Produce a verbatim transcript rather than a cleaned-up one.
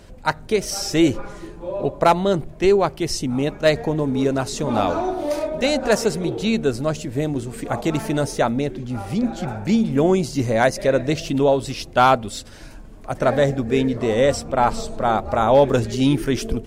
aquecer ou para manter o aquecimento da economia nacional. Dentre essas medidas, nós tivemos o, aquele financiamento de vinte bilhões de reais que era destinou aos estados através do B N D E S para obras de infraestrutura.